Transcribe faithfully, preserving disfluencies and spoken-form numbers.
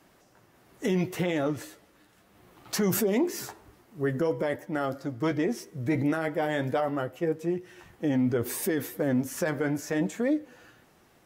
entails two things. We go back now to Buddhists, Dignaga and Dharmakirti in the fifth and seventh century.